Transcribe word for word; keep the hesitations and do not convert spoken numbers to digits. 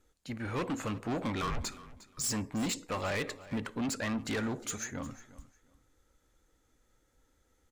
Die Behörden von Burgenland sind nicht bereit, mit uns einen Dialog zu führen.